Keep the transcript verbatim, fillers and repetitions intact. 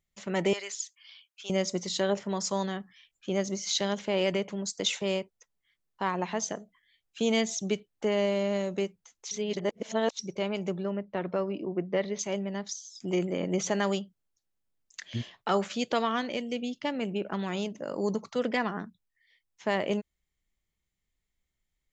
في مدارس، في ناس بتشتغل في مصانع، في ناس بتشتغل في عيادات ومستشفيات. فعلى حسب. في ناس بت بت زي ده بتعمل دبلوم التربوي وبتدرس علم نفس ل- لثانوي. او في طبعا اللي بيكمل بيبقى معيد ودكتور جامعة. فالم...